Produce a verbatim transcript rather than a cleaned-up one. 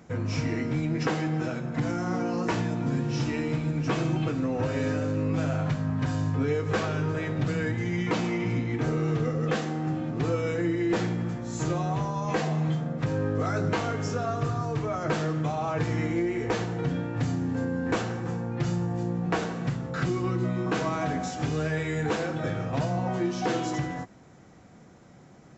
And change with the girls in the change room, and when they finally made her, they saw birthmarks all over her body. Couldn't quite explain it, they'd always just